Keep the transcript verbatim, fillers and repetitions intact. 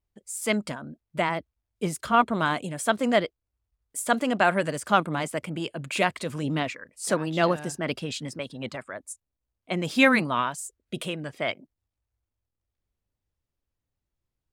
symptom that is compromised, you know, something that something about her that is compromised that can be objectively measured. So gotcha. We know if this medication is making a difference. And the hearing loss became the thing.